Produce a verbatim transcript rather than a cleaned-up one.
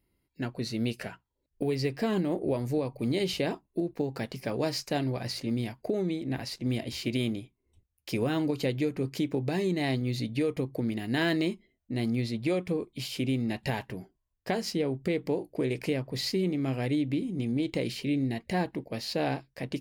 na kuzimika. Uwezekano wa mvua kunyesha upo katika wastani wa asilimia kumi na asilimia ishirini. Kiwango cha joto kipo baina ya nyuzi joto kumi na nane na nyuzi joto ishirini na tatu. Kasi ya upepo kuelekea kusini magharibi ni mita ishirini na tatu kwa saa katika